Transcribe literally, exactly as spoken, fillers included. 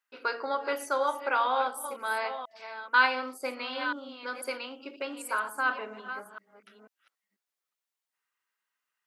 foi com uma pessoa próxima. É... Ai, eu não sei nem, não sei nem o que pensar, sabe, amiga?